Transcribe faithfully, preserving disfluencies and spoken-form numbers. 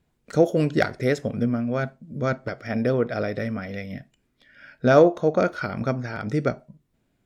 เขาคงอยากเทสผมด้วยมั้งว่าว่าแบบ handle อะไรได้ไหมอะไรเงี้ยแล้วเขาก็ถามคำถามที่แบบ